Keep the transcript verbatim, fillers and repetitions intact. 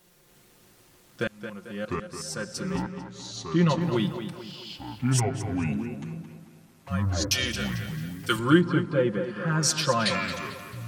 Then one of the elders said to me, "Do not weep. My student, the root of David has triumphed.